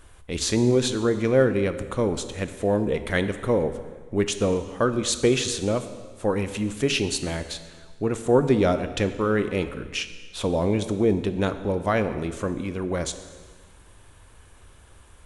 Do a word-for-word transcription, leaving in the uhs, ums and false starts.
A sinuous irregularity of the coast had formed a kind of cove, which, though hardly spacious enough for a few fishing smacks, would afford the yacht a temporary anchorage, so long as the wind did not blow violently from either west